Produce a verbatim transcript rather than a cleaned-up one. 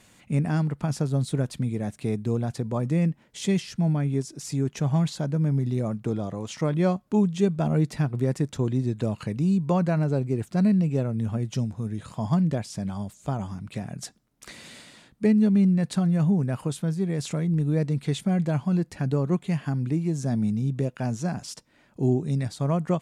این امر پس از آن صورت می‌گیرد که دولت بایدن شش ممیز سی و چهار صدم میلیارد دلار استرالیا بودجه برای تقویت تولید داخلی با در نظر گرفتن نگرانی‌های جمهوری خواهان در سنا فراهم کرد. بنیامین نتانیاهو نخست وزیر اسرائیل میگوید این کشور در حال تدارک حمله زمینی به غزه است. او این اظهارات را